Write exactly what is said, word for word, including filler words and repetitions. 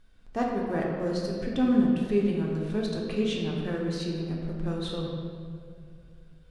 That regret was the predominant feeling on the first occasion of her receiving a proposal.